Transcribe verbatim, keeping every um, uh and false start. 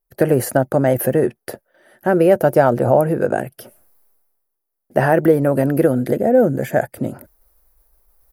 och lyssnat på mig förut. Han vet att jag aldrig har huvudvärk. Det här blir nog en grundligare undersökning.